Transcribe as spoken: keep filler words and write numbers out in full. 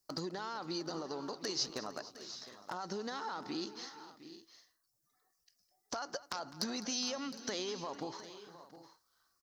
അധുനാപി എന്നുള്ളതുകൊണ്ട് ഉദ്ദേശിക്കുന്നത്. അധുനാപി തദ് അദ്വിതീയം തേ വപു,